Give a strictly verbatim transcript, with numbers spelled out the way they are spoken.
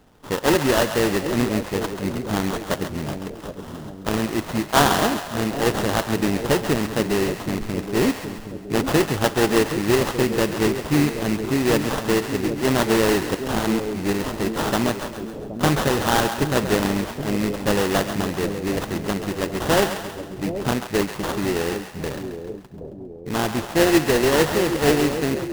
အဲ့လိုအတဲ့ရဲ့ဒီအင်ချက်ဒီအမ်ကတည်းက and if you are then if you have to be taken to the this you take to have to be take that they see and see that state to be in a way is the time you take so much some say high to have them and fellow like minded we have to jump it like you said we can't wait to see it there now before the rest of everything